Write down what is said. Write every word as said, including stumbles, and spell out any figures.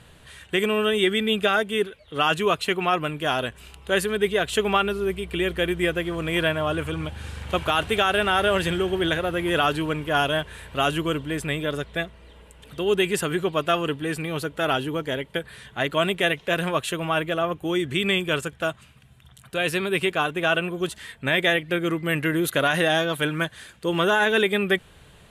लेकिन उन्होंने ये भी नहीं कहा कि राजू अक्षय कुमार बन के आ रहे हैं। तो ऐसे में देखिए अक्षय कुमार ने तो देखिए क्लियर कर ही दिया था कि वो नहीं रहने वाले फिल्म में। तो अब कार्तिक आर्यन आ रहे हैं और जिन लोगों को भी लग रहा था कि राजू बन के आ रहे हैं, राजू को रिप्लेस नहीं कर सकते हैं, तो वो देखिए सभी को पता वो रिप्लेस नहीं हो सकता। राजू का कैरेक्टर आइकॉनिक कैरेक्टर है, वो अक्षय कुमार के अलावा कोई भी नहीं कर सकता। तो ऐसे में देखिए कार्तिक आर्यन को कुछ नए कैरेक्टर के रूप में इंट्रोड्यूस कराया जाएगा फिल्म में, तो मज़ा आएगा। लेकिन देख